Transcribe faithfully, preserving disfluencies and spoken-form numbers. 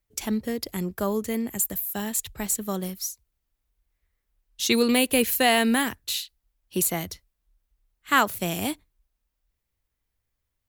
tempered and golden as the first press of olives. "She will make a fair match," he said. "How fair?"